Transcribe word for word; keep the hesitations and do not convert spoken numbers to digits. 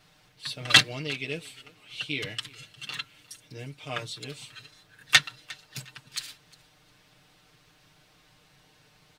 So I have one negative here, and then positive.